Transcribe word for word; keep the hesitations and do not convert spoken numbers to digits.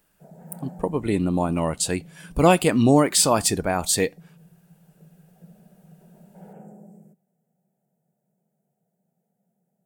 I'm probably in the minority, but I get more excited about it.